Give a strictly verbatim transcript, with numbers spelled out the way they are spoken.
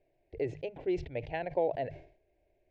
is increased mechanical and